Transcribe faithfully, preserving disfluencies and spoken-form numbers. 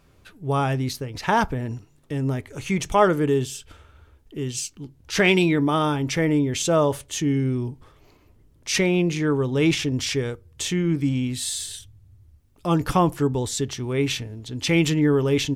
why these things happen. And like a huge part of it is is training your mind, training yourself to change your relationship to these uncomfortable situations and changing your relation